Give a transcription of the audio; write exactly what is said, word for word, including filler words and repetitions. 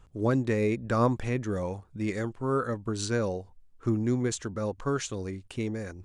One day, Dom Pedro, the Emperor of Brazil, who knew Mister Bell personally, came in.